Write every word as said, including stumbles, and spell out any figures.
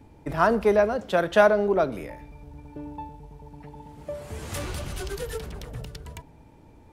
विधान केल्यानं चर्चा रंगू लागली आहे।